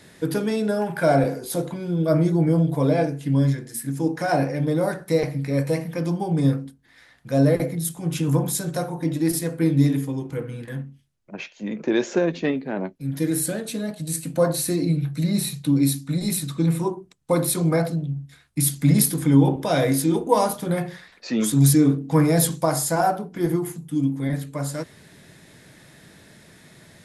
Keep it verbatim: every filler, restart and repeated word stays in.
Eu também não, cara. Só que um amigo meu, um colega que manja disso, ele falou, cara, é a melhor técnica, é a técnica do momento. Galera que descontínuo, vamos sentar qualquer dia desse e aprender, ele falou pra mim, né? Acho que é interessante, hein, cara? Interessante, né? Que diz que pode ser implícito, explícito. Quando ele falou que pode ser um método explícito, eu falei, opa, isso eu gosto, né? Se Sim. você conhece o passado, prevê o futuro. Conhece o passado.